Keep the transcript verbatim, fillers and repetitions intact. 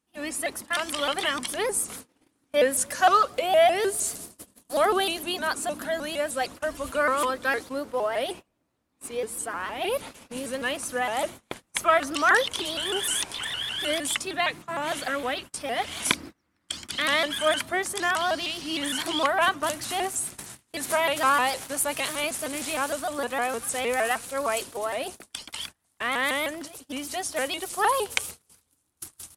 He weighs six pounds, eleven ounces. His coat is more wavy, not so curly as like Purple Girl or Dark Blue Boy. See his side? He's a nice red. As far as markings, his T-back paws are white tipped. And for his personality, he's more rambunctious. He's probably got the second highest energy out of the litter, I would say, right after White Boy. And he's just ready to play.